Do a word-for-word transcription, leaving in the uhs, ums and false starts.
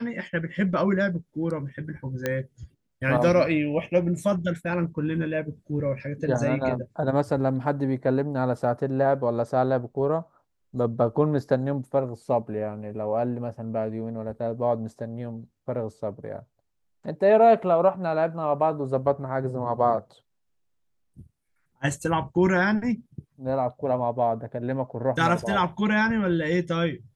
يعني احنا بنحب قوي لعب الكوره وبنحب الحجوزات. يعني ده اه رأيي، واحنا بنفضل فعلا كلنا لعب الكوره والحاجات اللي يعني زي انا كده. انا مثلا لما حد بيكلمني على ساعتين لعب ولا ساعه لعب كوره، ب- بكون مستنيهم بفارغ الصبر. يعني لو قال لي مثلا بعد يومين ولا ثلاثه بقعد مستنيهم بفارغ الصبر يعني. انت ايه رايك لو رحنا لعبنا مع بعض وظبطنا حجز مع بعض؟ عايز تلعب كوره يعني؟ نلعب كوره مع بعض، اكلمك ونروح مع تعرف بعض. تلعب كوره يعني ولا ايه طيب؟